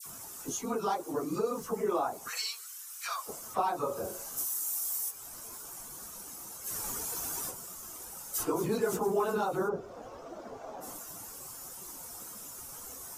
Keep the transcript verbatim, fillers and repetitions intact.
that you would like removed from your life. Ready? Go. Five of them. Don't do them for one another.